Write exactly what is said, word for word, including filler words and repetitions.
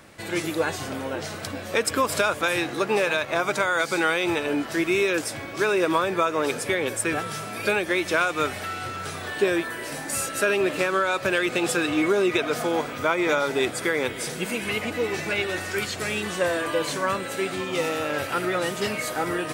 three D glasses and all that. It's cool stuff. I, looking at uh, Avatar up and running in three D is really a mind-boggling experience. They've yeah. done a great job of you know, setting the camera up and everything so that you really get the full value of the experience. Do you think many people will play with three screens, uh, the surround three D uh, Unreal Engines? Unreal